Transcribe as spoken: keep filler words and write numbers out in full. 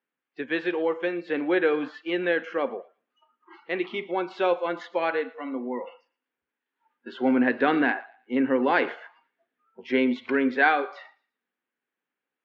to visit orphans and widows in their trouble, and to keep oneself unspotted from the world. This woman had done that in her life. James brings out